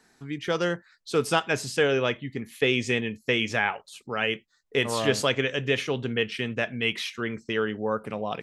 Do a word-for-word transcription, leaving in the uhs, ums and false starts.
of each other. So it's not necessarily like you can phase in and phase out, right? It's right. just like an additional dimension that makes string theory work in a lot of